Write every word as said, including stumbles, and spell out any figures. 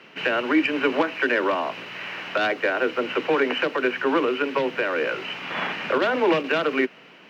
and regions of western Iran. Baghdad has been supporting separatist guerrillas in both areas. Iran will undoubtedly